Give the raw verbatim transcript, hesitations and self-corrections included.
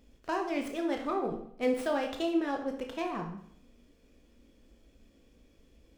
Father is ill at home, and so I came out with the cab.